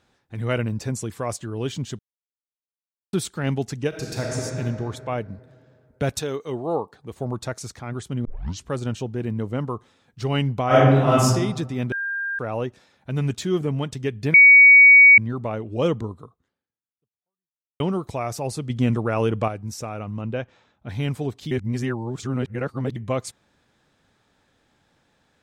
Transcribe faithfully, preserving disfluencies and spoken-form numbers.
and who had an intensely frosty relationship, also scrambled to get to Texas and endorse Biden. Beto O'Rourke, the former Texas congressman who won his presidential bid in November, joined Biden on stage at the end of the rally, and then the two of them went to get dinner at nearby Whataburger. The donor class also began to rally to Biden's side on Monday. A handful of key bucks